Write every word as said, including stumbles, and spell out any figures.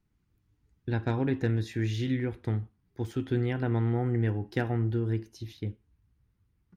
La parole est à Monsieur Gilles Lurton, pour soutenir l'amendement numéro quarante-deux rectifié.